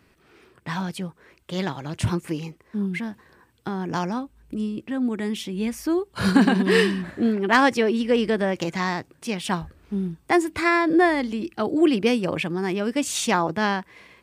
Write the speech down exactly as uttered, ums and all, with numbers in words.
然后就给姥姥传福音，我说呃姥姥你认不认识耶稣？嗯，然后就一个一个的给他介绍。嗯，但是他那里呃屋里边有什么呢？有一个小的